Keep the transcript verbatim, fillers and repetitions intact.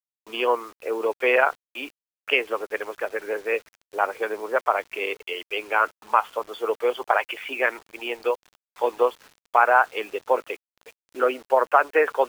Unión Europea y qué es lo que tenemos que hacer desde la región de Murcia para que eh, vengan más fondos europeos o para que sigan viniendo fondos para el deporte. Lo importante es con